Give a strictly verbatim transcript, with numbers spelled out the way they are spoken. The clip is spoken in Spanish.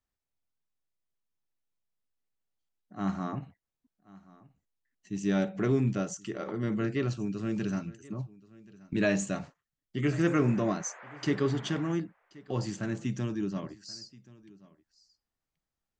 Ajá, ajá. Sí, sí, a ver, preguntas. Que, a- me parece que las preguntas son interesantes, ¿no? Mira esta. ¿Qué crees que te pregunto más? ¿Qué causó Chernobyl o si están extintos los dinosaurios?